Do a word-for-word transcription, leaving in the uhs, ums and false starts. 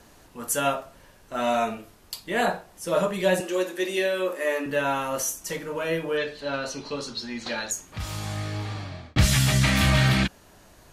What's up? Um, yeah, so I hope you guys enjoyed the video, and uh, let's take it away with uh, some close-ups of these guys.